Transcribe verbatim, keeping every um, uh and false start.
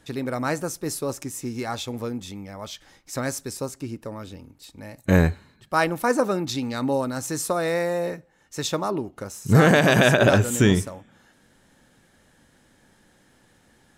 Te lembra mais das pessoas que se acham Wandinha. Eu acho que são essas pessoas que irritam a gente, né? É. Tipo, ai, não faz a Wandinha, Mona. Você só é... Você chama Lucas, sabe? É, sim.